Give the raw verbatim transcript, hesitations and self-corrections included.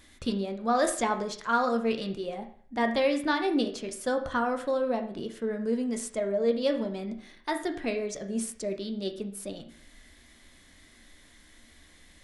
opinion, well established all over India, that there is not in nature so powerful a remedy for removing the sterility of women as the prayers of these sturdy, naked saints.